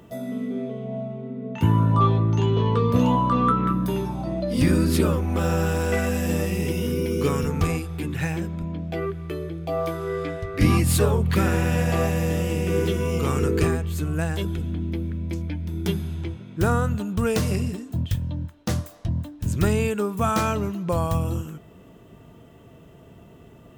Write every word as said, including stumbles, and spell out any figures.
Use your mind, gonna make it happen. Be so kind, gonna catch the lightning. London Bridge is made of iron bars.